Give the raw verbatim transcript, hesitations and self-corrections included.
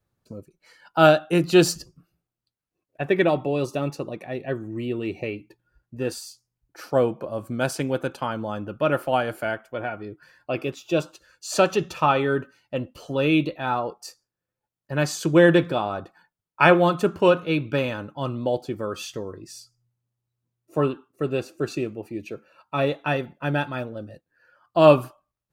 movie. Uh, it just, I think it all boils down to like, I, I really hate this trope of messing with the timeline, the butterfly effect, what have you. Like, it's just such a tired and played out. And I swear to God, I want to put a ban on multiverse stories for, for this foreseeable future. I, I I'm at my limit of